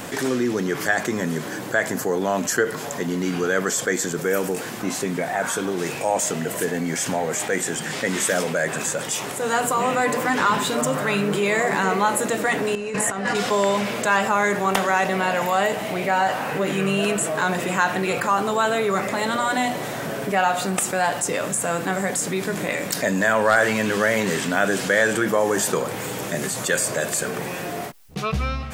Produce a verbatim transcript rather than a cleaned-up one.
Particularly when you're packing and you're packing for a long trip and you need whatever space is available, these things are absolutely awesome to fit in your smaller spaces and your saddlebags and such. So that's all of our different options with rain gear. Um, lots of different needs. Some people die hard, want to ride no matter what. We got what you need. Um, if you happen to get caught in the weather, you weren't planning on it, we got options for that too. So it never hurts to be prepared. And now riding in the rain is not as bad as we've always thought. And it's just that simple.